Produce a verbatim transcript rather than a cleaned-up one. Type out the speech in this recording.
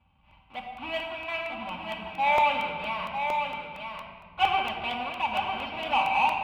แบบเพื่อนเพิ่งนั่งสมองกันโป้อยู่เนี่ยโป้อยู่เนี่ยก็อยู่กันเต็มตั้งแต่แบบไม่ใช่หรอ